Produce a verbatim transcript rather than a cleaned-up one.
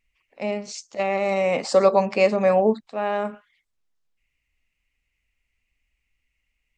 Este, solo con queso me gusta.